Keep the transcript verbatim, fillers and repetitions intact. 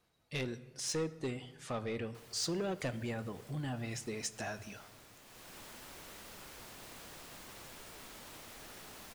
El set de Favero solo ha cambiado una vez de estadio.